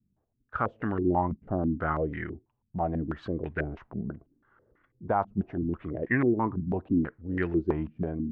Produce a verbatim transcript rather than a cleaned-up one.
customer long-term value on every single dashboard. That's what you're looking at. You're no longer looking at realization.